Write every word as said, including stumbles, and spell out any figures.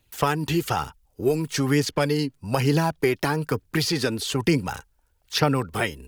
फान्टिफा वोङचुवेज पनि महिला petanque precision सुटिङमा छनोट भइन्।